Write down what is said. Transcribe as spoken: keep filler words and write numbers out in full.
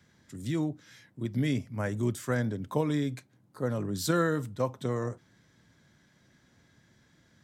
Review. With me, my good friend and colleague, Colonel Reserve, Doctor